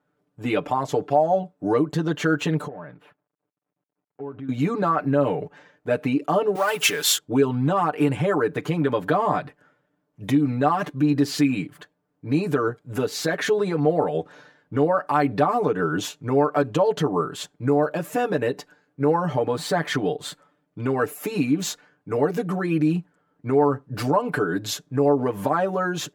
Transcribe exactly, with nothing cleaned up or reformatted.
The Apostle Paul wrote to the church in Corinth, "Or do you not know that the unrighteous will not inherit the kingdom of God? Do not be deceived. Neither the sexually immoral, nor idolaters, nor adulterers, nor effeminate, nor homosexuals, nor thieves, nor the greedy, nor drunkards, nor revilers,